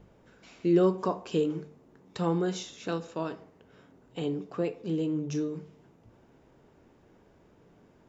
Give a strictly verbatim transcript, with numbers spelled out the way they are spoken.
Loh Kok Heng, Thomas Shelford and Kwek Leng Joo.